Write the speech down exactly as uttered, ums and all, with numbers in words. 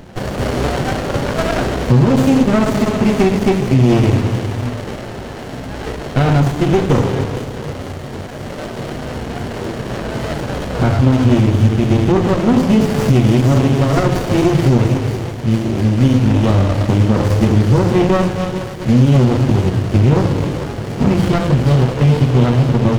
восемь двадцать три тридцать две. Анастигитов. Ахмадеев Екибитова, ну здесь все, его Николаевич переходит. И видно явно, что его переход, ребят, не уходит вперед. Ну и сейчас он делает третий километр